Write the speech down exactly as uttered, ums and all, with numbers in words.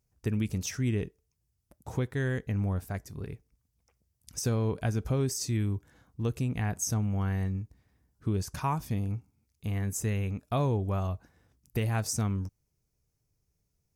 then we can treat it quicker and more effectively. So as opposed to looking at someone who is coughing and saying, oh, well, they have some